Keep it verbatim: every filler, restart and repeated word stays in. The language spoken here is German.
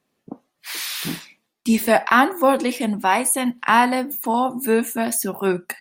Die Verantwortlichen weisen alle Vorwürfe zurück.